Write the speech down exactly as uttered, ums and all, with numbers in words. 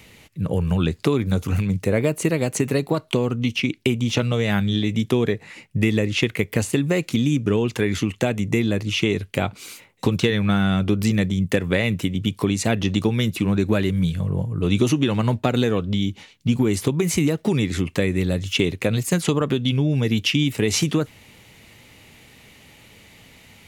o non lettori naturalmente, ragazzi e ragazze tra i quattordici e i diciannove anni. L'editore della ricerca è Castelvecchi. Il libro, oltre ai risultati della ricerca, contiene una dozzina di interventi, di piccoli saggi e di commenti, uno dei quali è mio, lo, lo dico subito, ma non parlerò di, di questo, bensì di alcuni risultati della ricerca, nel senso proprio di numeri, cifre, situazioni.